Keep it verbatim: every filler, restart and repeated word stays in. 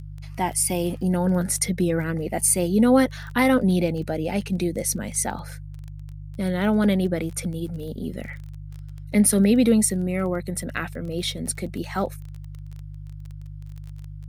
that say, no one wants to be around me, that say, you know what, I don't need anybody, I can do this myself. And I don't want anybody to need me either. And so maybe doing some mirror work and some affirmations could be helpful.